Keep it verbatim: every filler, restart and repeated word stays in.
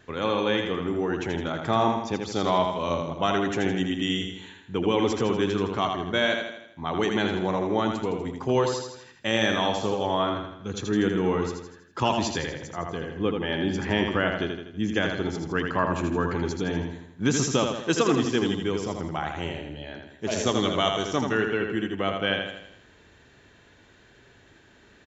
Go to L L A, go to new warrior training dot com, ten percent off uh, my bodyweight training D V D, the Wellness Code digital copy of that, my Weight Management one oh one twelve-week course, and also on the Chorrillos coffee stands out there. Look, man, these are handcrafted. These guys put in some great carpentry work in this thing. This is stuff, it's something to be said when you build something by hand, man. It's just something about this, something very therapeutic about that.